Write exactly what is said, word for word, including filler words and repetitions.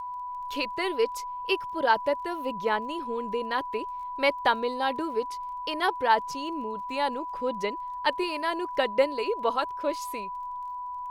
ਖੇਤਰ ਵਿੱਚ ਇੱਕ ਪੁਰਾਤੱਤਵ ਵਿਗਿਆਨੀ ਹੋਣ ਦੇ ਨਾਤੇ, ਮੈਂ ਤਾਮਿਲਨਾਡੂ ਵਿੱਚ ਇਨ੍ਹਾਂ ਪ੍ਰਾਚੀਨ ਮੂਰਤੀਆਂ ਨੂੰ ਖੋਜਣ ਅਤੇ ਇਨ੍ਹਾਂ ਨੂੰ ਕੱਢਣ ਲਈ ਬਹੁਤ ਖੁਸ਼ ਸੀ।